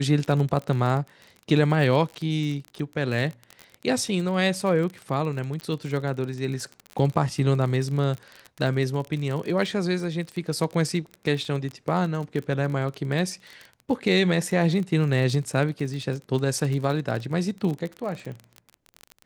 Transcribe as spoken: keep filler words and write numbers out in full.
Hoje ele tá num patamar que ele é maior que, que o Pelé. E assim, não é só eu que falo, né? Muitos outros jogadores, eles compartilham da mesma, da mesma opinião. Eu acho que às vezes a gente fica só com essa questão de tipo, ah, não, porque Pelé é maior que Messi. Porque Messi é argentino, né? A gente sabe que existe toda essa rivalidade. Mas e tu? O que é que tu acha?